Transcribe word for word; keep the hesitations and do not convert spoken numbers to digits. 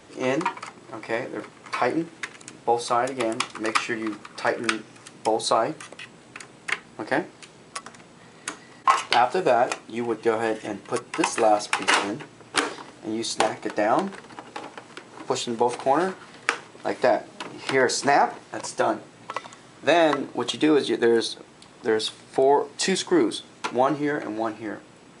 in. Okay, they're tighten both sides again. Make sure you tighten both sides. Okay. After that, you would go ahead and put this last piece in, and you snap it down, push in both corners like that. You hear a snap. That's done. Then what you do is you, there's there's four two screws, one here and one here.